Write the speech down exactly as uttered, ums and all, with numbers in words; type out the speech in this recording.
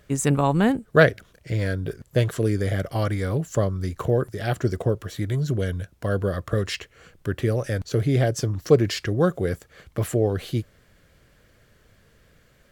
his involvement. Right. And thankfully, they had audio from the court after the court proceedings when Barbara approached Bertil. And so he had some footage to work with before he